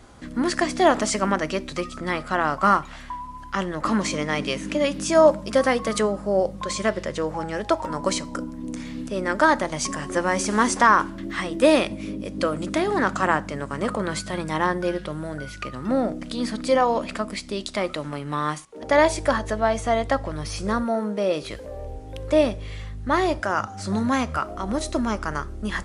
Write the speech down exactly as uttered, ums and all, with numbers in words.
もしかしたら私がまだゲットできてないカラーがあるのかもしれないですけど、一応いただいた情報と調べた情報によるとこのごしょくっていうのが新しく発売しました。はい。で、えっと、似たようなカラーっていうのがね、この下に並んでいると思うんですけども、先にそちらを比較していきたいと思います。新しく発売されたこのシナモンベージュで、前かその前か、あ、もうちょっと前かなに発